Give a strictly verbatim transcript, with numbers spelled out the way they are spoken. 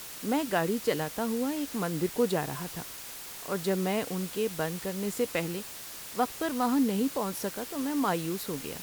मैं गाड़ी चलाता हुआ एक मंदिर को जा रहा था और जब मैं उनके बंद करने से पहले वक्त पर वहां नहीं पहुंच सका तो मैं मायूस हो गया।